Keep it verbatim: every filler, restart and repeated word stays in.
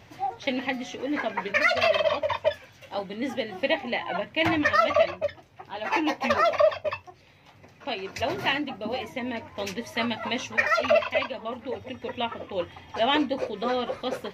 عشان محدش يقول لي طب بالنسبه للبط او بالنسبه للفراخ، لا بتكلم عامه على كل الطيور. طيب لو انت عندك بواقي سمك، تنظيف سمك، مشوي، اي حاجه برضو قلت لكم اطلعوا حطوها. لو عندك خضار خاصه